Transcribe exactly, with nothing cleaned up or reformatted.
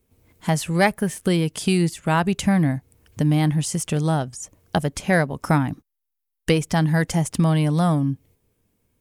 has recklessly accused Robbie Turner, the man her sister loves, of a terrible crime. Based on her testimony alone,